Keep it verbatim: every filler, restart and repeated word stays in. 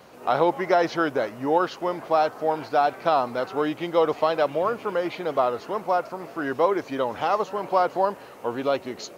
I hope you guys heard that. your swim platforms dot com. That's where you can go to find out more information about a swim platform for your boat if you don't have a swim platform, or if you'd like to